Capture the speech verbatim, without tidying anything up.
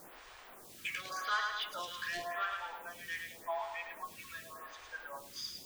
It was such a gradual movement that he found it only when he visited us.